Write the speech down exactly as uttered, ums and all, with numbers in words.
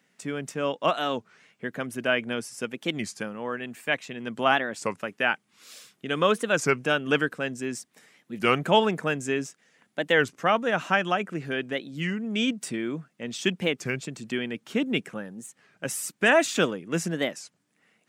to until, uh-oh, here comes the diagnosis of a kidney stone or an infection in the bladder or something like that. You know, most of us have done liver cleanses. We've done colon cleanses. But there's probably a high likelihood that you need to and should pay attention to doing a kidney cleanse, especially, listen to this,